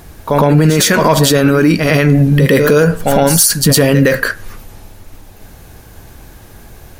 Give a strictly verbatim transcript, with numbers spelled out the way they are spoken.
Combination of January and Decker forms Jan-Dec.